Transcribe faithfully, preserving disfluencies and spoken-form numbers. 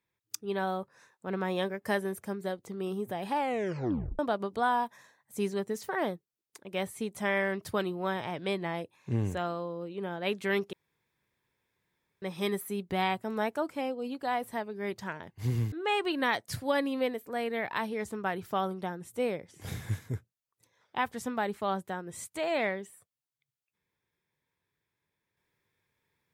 you know, one of my younger cousins comes up to me and he's like, hey, blah, blah, blah. So he's with his friend. I guess he turned twenty-one at midnight. Mm. So, you know, they drink the Hennessy back. I'm like, okay, well, you guys have a great time. Maybe not twenty minutes later, I hear somebody falling down the stairs. After somebody falls down the stairs,